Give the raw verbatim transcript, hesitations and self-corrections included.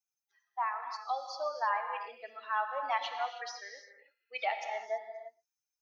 Sounds also lie within the Mojave National Preserve with attendant